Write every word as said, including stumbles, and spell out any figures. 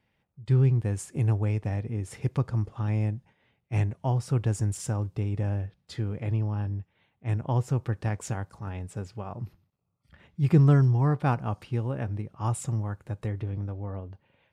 doing this in a way that is HIPAA compliant and also doesn't sell data to anyone and also protects our clients as well. You can learn more about Upheal and the awesome work that they're doing in the world